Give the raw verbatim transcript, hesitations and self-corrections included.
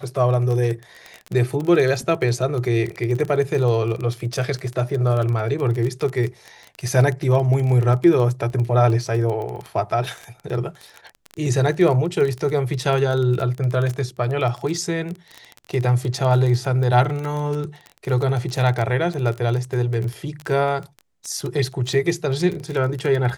estado hablando de, de fútbol y había estado pensando que, que qué te parece lo- lo- los fichajes que está haciendo ahora el Madrid, porque he visto que, que se han activado muy muy rápido, esta temporada les ha ido fatal, ¿verdad? Y se han activado mucho, he visto que han fichado ya al, al central este español, a Huijsen, que te han fichado a Alexander Arnold, creo que van a fichar a Carreras, el lateral este del Benfica. Su- Escuché que está, no sé si, si lo han dicho ahí en Argentina